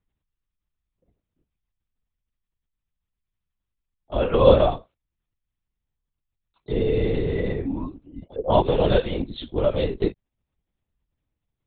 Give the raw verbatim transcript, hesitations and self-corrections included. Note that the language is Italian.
Allora, ehm, il fenomeno dell'Indy sicuramente